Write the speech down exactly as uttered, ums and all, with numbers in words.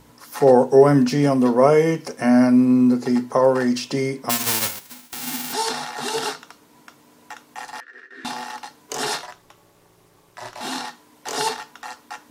for O M G on the right and the Power H D on the left.